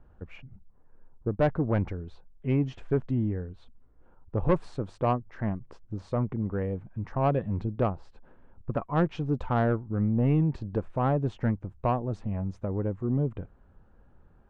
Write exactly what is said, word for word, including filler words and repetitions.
Rebecca Winters, aged fifty years. The hoofs of stock tramped the sunken grave and trod it into dust, but the arch of the tire remained to defy the strength of thoughtless hands that would have removed it.